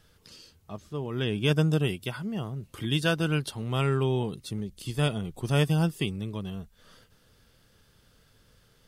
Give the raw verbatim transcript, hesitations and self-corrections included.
앞서 원래 얘기하던 대로 얘기하면 블리자드를 정말로 지금 기사 고사회생 할 수 있는 거는